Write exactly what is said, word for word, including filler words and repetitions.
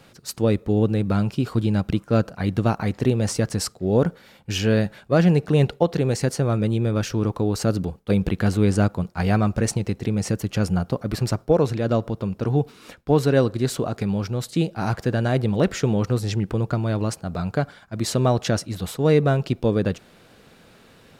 z tvojej pôvodnej banky chodí napríklad aj dva, aj tri mesiace skôr, že vážený klient, o tri mesiace vám meníme vašu úrokovú sadzbu. To im prikazuje zákon. A ja mám presne tie tri mesiace čas na to, aby som sa porozhľadal po tom trhu, pozrel, kde sú aké možnosti a ak teda nájdem lepšiu možnosť, než mi ponúka moja vlastná banka, aby som mal čas ísť do svojej banky, povedať,